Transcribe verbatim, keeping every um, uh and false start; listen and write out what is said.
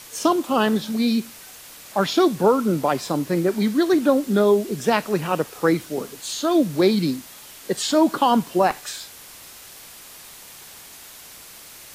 sometimes we are so burdened by something that we really don't know exactly how to pray for it. It's so weighty. It's so complex.